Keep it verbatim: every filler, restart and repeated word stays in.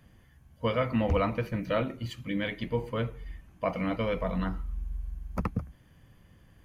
Juega como volante central y su primer equipo fue Patronato de Paraná.